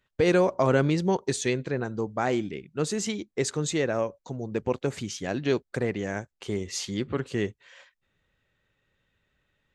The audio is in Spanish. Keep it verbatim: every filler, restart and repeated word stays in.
pero ahora mismo estoy entrenando baile. No sé si es considerado como un deporte oficial, yo creería que sí, porque